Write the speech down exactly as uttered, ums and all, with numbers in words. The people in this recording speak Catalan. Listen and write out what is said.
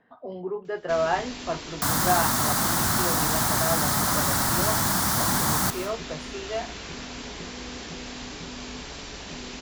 un grup de treball per proposar a la Comissió Bilateral de Cooperació la solució que siga